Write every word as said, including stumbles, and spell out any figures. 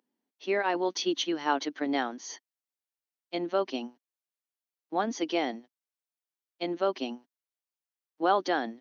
Here I will teach you how to pronounce. Invoking. Once again. Invoking. Well done.